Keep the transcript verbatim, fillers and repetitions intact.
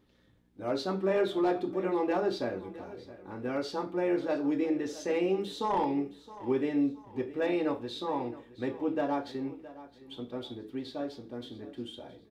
There are some players who like to put it on the other side of the clave, and there are some players that within the same song, within the playing of the song, may put that accent sometimes in the three side, sometimes in the two side.